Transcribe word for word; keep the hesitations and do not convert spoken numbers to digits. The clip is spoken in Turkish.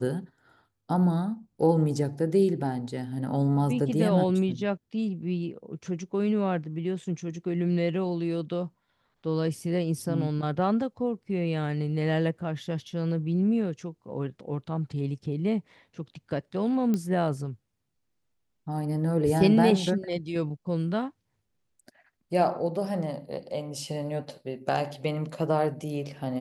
ama olmayacak da değil bence. Hani olmaz Tabii da ki de diyemem şimdi. olmayacak değil. Bir çocuk oyunu vardı biliyorsun, çocuk ölümleri oluyordu. Dolayısıyla insan Hı. onlardan da korkuyor yani. Nelerle karşılaşacağını bilmiyor. Çok or- ortam tehlikeli. Çok dikkatli olmamız lazım. Aynen öyle. Yani Senin ben eşin böyle, ne diyor bu konuda? ya o da hani e, endişeleniyor tabii. Belki benim kadar değil hani.